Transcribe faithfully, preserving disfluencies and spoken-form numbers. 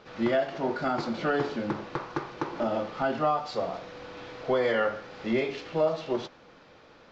the actual concentration of hydroxide, where the H plus was